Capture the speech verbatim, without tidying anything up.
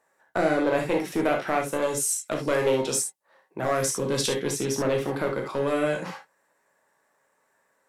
Um, and I think through that process of learning, just now our school district receives money from Coca-Cola.